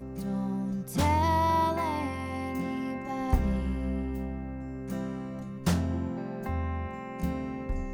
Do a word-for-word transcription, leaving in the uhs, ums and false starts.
Don't tell anybody.